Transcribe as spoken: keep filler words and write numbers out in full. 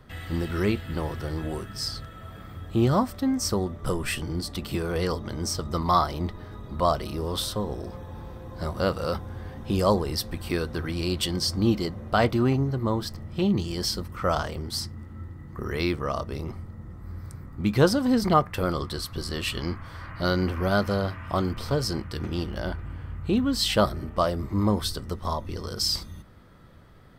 in the great northern woods. He often sold potions to cure ailments of the mind, body, or soul. However, he always procured the reagents needed by doing the most heinous of crimes, grave robbing. Because of his nocturnal disposition and rather unpleasant demeanor, he was shunned by most of the populace.